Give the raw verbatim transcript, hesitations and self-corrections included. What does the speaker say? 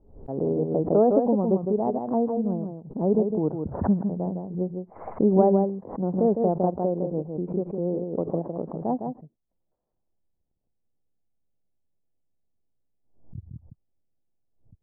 y todo eso como respirar aire nuevo, aire puro, ¿verdad? Entonces, igual, no sé, o sea, aparte del ejercicio, que otras cosas hacen.